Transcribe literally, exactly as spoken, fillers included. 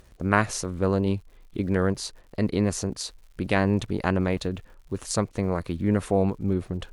The mass of villainy, ignorance, and innocence began to be animated with something like a uniform movement.